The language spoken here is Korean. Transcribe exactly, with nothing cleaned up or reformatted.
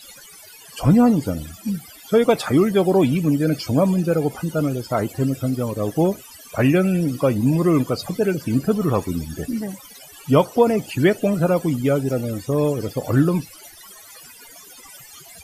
전혀 아니잖아요. 음. 저희가 자율적으로 이 문제는 중한 문제라고 판단을 해서 아이템을 선정을 하고 관련과 인물을 그러니까 섭외를 해서 인터뷰를 하고 있는데 네. 여권의 기획공사라고 이야기를 하면서 그래서 언론